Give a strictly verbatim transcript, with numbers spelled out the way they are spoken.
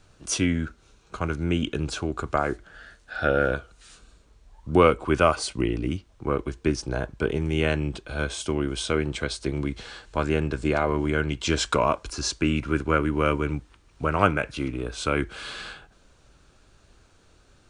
to kind of meet and talk about her work with us, really, work with BizNet. But in the end, her story was so interesting. We, by the end of the hour, we only just got up to speed with where we were when when I met Julia. So